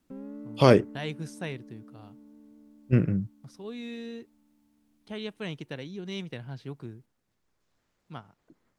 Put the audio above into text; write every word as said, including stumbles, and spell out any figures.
はい。ライフスタイルというか、うんうん。そういうキャリアプランいけたらいいよね、みたいな話よく、まあ、